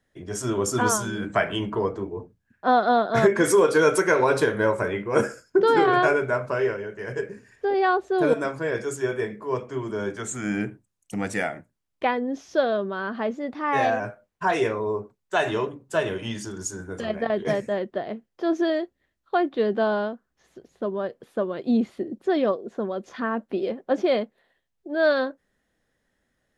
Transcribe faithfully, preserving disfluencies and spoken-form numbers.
就是我是不是嗯反应过度？嗯嗯可嗯，是我觉得这个完全没有反应过度，对啊，她的男朋友有点，这要是她的我男朋友就是有点过度的，就是怎么讲？干涉吗？还是太？对啊，太有占有占有欲，是不是那种对对对感觉？对对，就是会觉得什什么什么意思？这有什么差别？而且那